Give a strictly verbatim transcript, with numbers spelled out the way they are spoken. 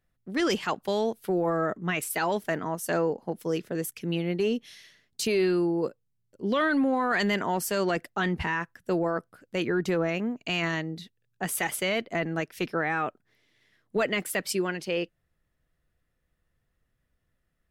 really helpful for myself and also hopefully for this community to learn more and then also like unpack the work that you're doing and assess it and like figure out what next steps you want to take.